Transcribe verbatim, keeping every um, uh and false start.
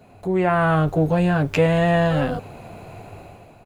กูอยากกูก็อยากแก้